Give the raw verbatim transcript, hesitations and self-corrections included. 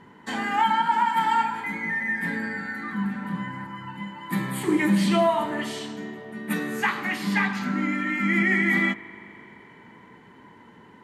Czuję wziąłeś zamieszać mi.